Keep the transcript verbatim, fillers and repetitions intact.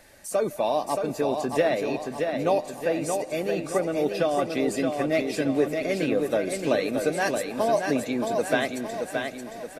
So far, up so until far, today, up until today not faced not any criminal any charges in connection with any of those claims, and that's partly due to the fact